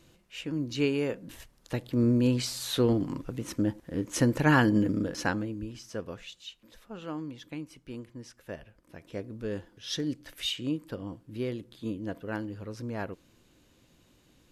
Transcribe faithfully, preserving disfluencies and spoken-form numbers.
się dzieje w takim miejscu, powiedzmy, centralnym samej miejscowości. Tworzą mieszkańcy piękny skwer. Tak jakby szyld wsi to wielki, naturalnych rozmiarów.